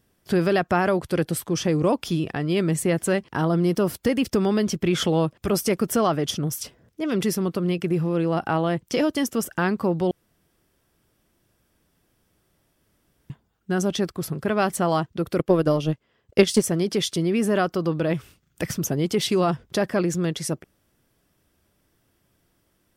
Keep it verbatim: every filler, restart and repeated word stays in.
Tu je veľa párov, ktoré to skúšajú roky a nie mesiace, ale mne to vtedy v tom momente prišlo proste ako celá večnosť. Neviem, či som o tom niekedy hovorila, ale tehotenstvo s Ankou bolo... Na začiatku som krvácala, doktor povedal, že ešte sa netešte, nevyzerá to dobre. Tak som sa netešila. Čakali sme, či sa...